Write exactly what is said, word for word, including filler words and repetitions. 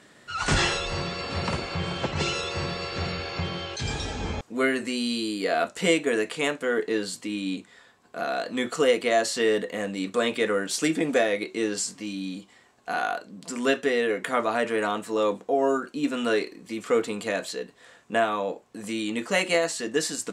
Where the uh, pig or the camper is the uh, nucleic acid, and the blanket or sleeping bag is the, uh, the lipid or carbohydrate envelope, or even the, the protein capsid. Now, the nucleic acid, this is the